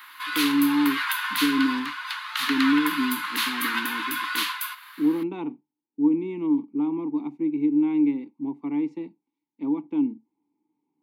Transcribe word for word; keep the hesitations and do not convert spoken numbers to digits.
kolongal jeyno jonneeɗi e baaɗe maaji ɗi fof wuro Ndar wonino laamorgo Afrique hirnaange mo Farayse e wottan